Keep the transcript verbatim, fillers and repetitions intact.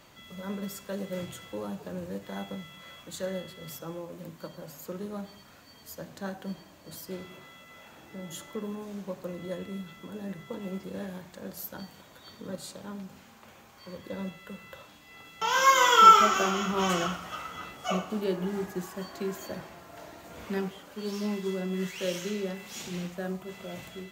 Ambulance kaja kanichukua ikanileta hapa. Mishale saa moja nikapasuliwa saa tatu usiku. Nashukuru Mungu kwa kunijalia, maana ilikuwa ni njia ya hatari sana katika maisha yangu. Nilikuwa mtoto. Kutoka Mhola nikuja juzi saa tisa. Namshukuru Mungu amenisaidia, nimezaa mtoto wa kike.